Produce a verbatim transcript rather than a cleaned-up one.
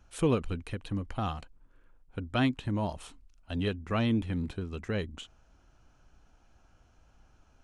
Philip had kept him apart, had banked him off, and yet drained him to the dregs.